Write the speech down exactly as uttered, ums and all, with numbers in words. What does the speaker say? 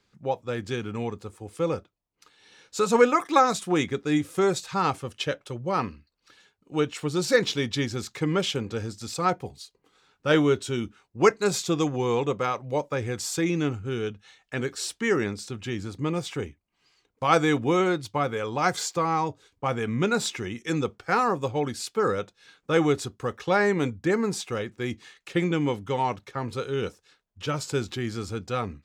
what they did in order to fulfill it. So, so we looked last week at the first half of chapter one, which was essentially Jesus' commission to his disciples. They were to witness to the world about what they had seen and heard and experienced of Jesus' ministry. By their words, by their lifestyle, by their ministry, in the power of the Holy Spirit, they were to proclaim and demonstrate the kingdom of God come to earth, just as Jesus had done.